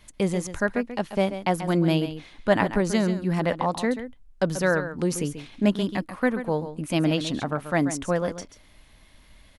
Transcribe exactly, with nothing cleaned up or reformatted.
is as perfect a fit as when made, but I presume you had it altered? Observed Lucy, making a critical examination of her friend's toilet.